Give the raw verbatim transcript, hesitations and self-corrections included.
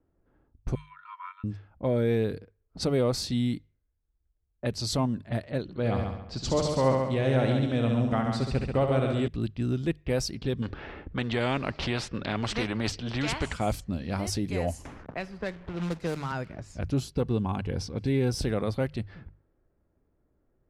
på Love Island. Og øh, så vil jeg også sige, at sæsonen er alt værd. Til trods for, ja, jeg er enig med dig nogle gange, så kan det godt være, at der lige er blevet givet lidt gas i klippen. Men Jørgen og Kirsten er måske lidt det mest livsbekræftende, jeg har set gas. I år. Jeg synes, der er blevet givet meget gas. Ja, du synes, der er blevet meget gas, og det er sikkert også rigtigt.